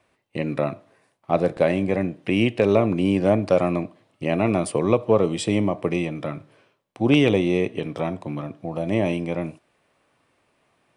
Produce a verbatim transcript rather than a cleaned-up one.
என்றான். அதற்கு ஐங்கரன், ட்ரீட் எல்லாம் நீ தான் தரணும், என நான் சொல்ல போகிற விஷயம் அப்படி என்றான். புரியலையே என்றான் குமரன். உடனே ஐங்கரன்,